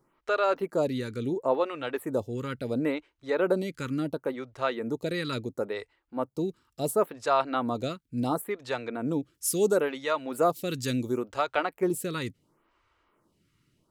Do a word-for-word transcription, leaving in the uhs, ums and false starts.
ಉತ್ತರಾಧಿಕಾರಿಯಾಗಲು ಅವನು ನಡೆಸಿದ ಹೋರಾಟವನ್ನೇ ಎರಡನೇ ಕರ್ನಾಟಕ ಯುದ್ಧ ಎಂದು ಕರೆಯಲಾಗುತ್ತದೆ ಮತ್ತು ಅಸಫ್ ಜಾಹ್ನ ಮಗ ನಾಸಿರ್ ಜಂಗ್ನನ್ನು ಸೋದರಳಿಯ ಮುಜಾಫರ್ ಜಂಗ್ ವಿರುದ್ಧ ಕಣಕ್ಕಿಳಿಸಲಾಯಿತು.